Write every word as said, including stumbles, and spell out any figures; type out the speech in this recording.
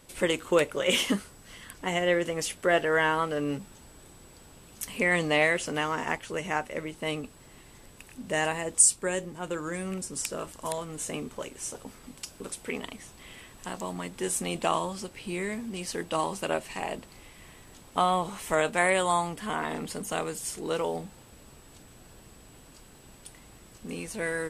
pretty quickly. I had everything spread around and here and there, so now I actually have everything that I had spread in other rooms and stuff all in the same place, so it looks pretty nice. I have all my Disney dolls up here. These are dolls that I've had oh for a very long time, since I was little. These are